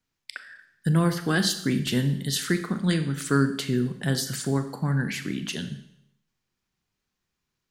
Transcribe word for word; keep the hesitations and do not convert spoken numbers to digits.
The Northwest region is frequently referred to as the Four Corners region.